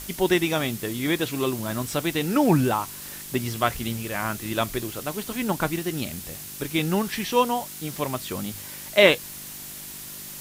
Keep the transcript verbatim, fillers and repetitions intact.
ipoteticamente vivete sulla Luna e non sapete nulla degli sbarchi di migranti, di Lampedusa, da questo film non capirete niente, perché non ci sono informazioni. È